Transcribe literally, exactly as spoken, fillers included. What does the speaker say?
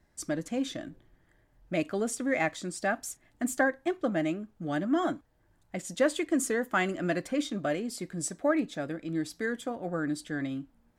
this meditation. Make a list of your action steps and start implementing one a month. I suggest you consider finding a meditation buddy so you can support each other in your spiritual awareness journey.